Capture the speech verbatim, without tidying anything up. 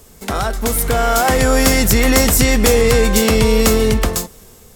Отпускаю, иди лети, беги.